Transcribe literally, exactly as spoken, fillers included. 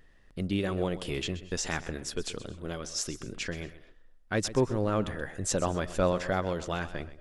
Indeed, on one occasion, this happened in Switzerland when I was asleep in the train, I had spoken aloud to her and set all my fellow travelers laughing.